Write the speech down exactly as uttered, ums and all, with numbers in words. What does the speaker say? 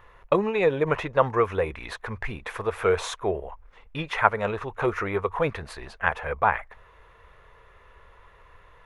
Only a limited number of ladies compete for the first score, each having a little coterie of acquaintances at her back.